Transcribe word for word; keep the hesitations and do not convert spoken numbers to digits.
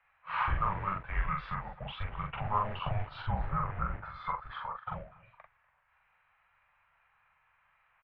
Finalmente, il esseva possibile trovar una soluzione veramente satisfactoria.